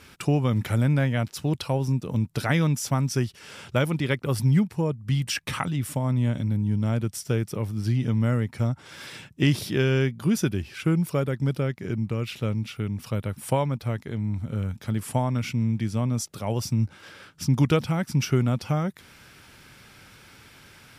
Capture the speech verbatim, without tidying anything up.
Oktober im Kalenderjahr zweitausenddreiundzwanzig, live und direkt aus Newport Beach, Kalifornien in den United States of the America. Ich äh, grüße dich. Schönen Freitagmittag in Deutschland, schönen Freitagvormittag im äh, kalifornischen. Die Sonne ist draußen. Ist ein guter Tag, ist ein schöner Tag.